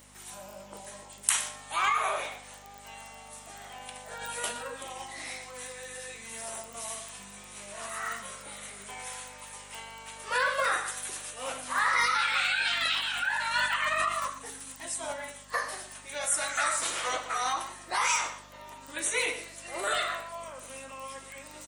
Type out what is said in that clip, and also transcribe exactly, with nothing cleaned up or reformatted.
Let me see.